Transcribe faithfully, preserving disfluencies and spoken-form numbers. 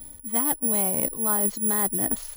That way lies madness.